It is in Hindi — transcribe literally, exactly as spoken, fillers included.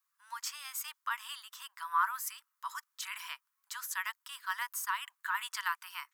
मुझे ऐसे पढ़े लिखे गंवारों से बहुत चिढ़ है जो सड़क के गलत साइड गाड़ी चलाते हैं।